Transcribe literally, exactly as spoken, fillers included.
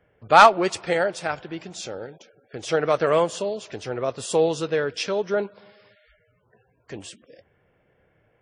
about which parents have to be concerned, concerned about their own souls, concerned about the souls of their children,